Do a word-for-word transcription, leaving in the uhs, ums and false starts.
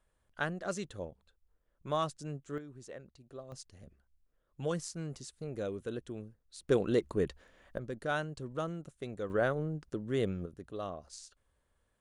And as he talked, Marston drew his empty glass to him, moistened his finger with a little spilt liquid, and began to run the finger round the rim of the glass.